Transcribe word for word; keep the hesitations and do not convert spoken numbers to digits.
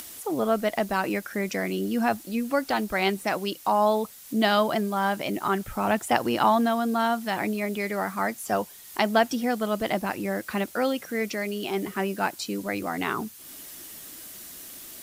a little bit about your career journey. You have you've worked on brands that we all know and love, and on products that we all know and love that are near and dear to our hearts. So I'd love to hear a little bit about your kind of early career journey and how you got to where you are now.